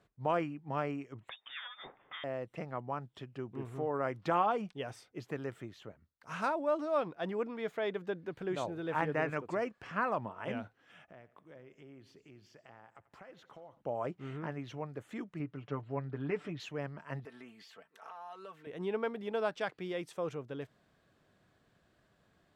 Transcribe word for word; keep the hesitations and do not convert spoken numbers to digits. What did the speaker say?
my my uh, thing I want to do before mm-hmm. I die yes. is the Liffey swim. Ah, well done. And you wouldn't be afraid of the, the pollution no. of the Liffey? And then the a great pal of mine yeah. uh, is is uh, a Pres Cork boy, mm-hmm. and he's one of the few people to have won the Liffey swim and the Lee swim. Ah, oh, lovely. And you remember, you know that Jack P. Yates photo of the Liffey?